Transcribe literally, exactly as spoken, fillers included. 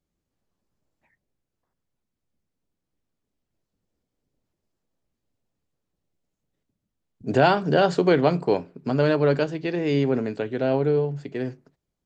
Ya, ya, súper, banco. Mándamela por acá si quieres y bueno, mientras yo la abro, si quieres,